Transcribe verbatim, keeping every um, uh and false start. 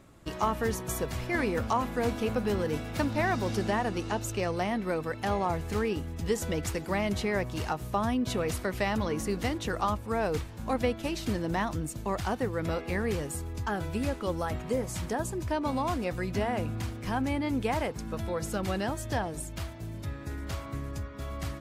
offers superior off-road capability comparable to that of the upscale Land Rover L R three. This makes the Grand Cherokee a fine choice for families who venture off-road or vacation in the mountains or other remote areas. A vehicle like this doesn't come along every day. Come in and get it before someone else does.